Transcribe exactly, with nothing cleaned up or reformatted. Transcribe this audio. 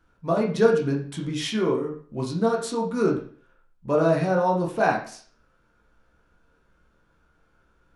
My judgment, to be sure, was not so good, but I had all the facts.